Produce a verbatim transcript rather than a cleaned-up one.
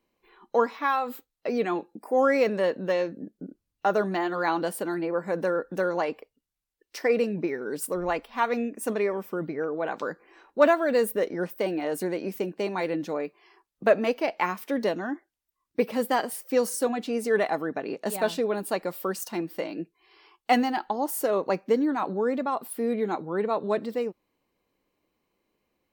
or have, you know, Corey and the, the other men around us in our neighborhood, they're, they're like trading beers. They're like having somebody over for a beer or whatever, whatever it is that your thing is, or that you think they might enjoy, but make it after dinner, because that feels so much easier to everybody, especially yeah. when it's like a first time thing. And then it also, like, then you're not worried about food. You're not worried about what do they